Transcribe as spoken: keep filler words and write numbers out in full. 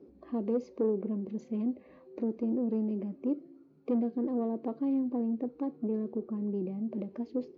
H B sepuluh gram persen, protein urin negatif. Tindakan awal apakah yang paling tepat dilakukan bidan pada kasus